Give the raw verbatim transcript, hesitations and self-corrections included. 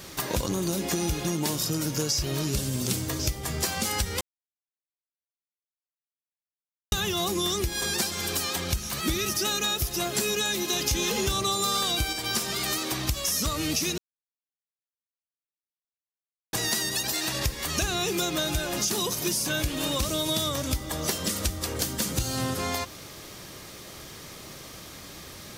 Anana koydum ahırda sayende. Yalın bir tarafta yüreğdeki yaralar, sanki değme mənə çok pisen bu aralar.